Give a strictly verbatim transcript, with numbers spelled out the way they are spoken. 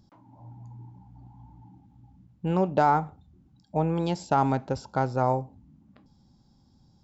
ну да он мне сам это сказал